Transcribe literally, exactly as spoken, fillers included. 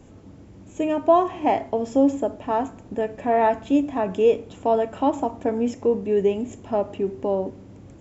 Singapore had also surpassed the Karachi target for the cost of primary school buildings per pupil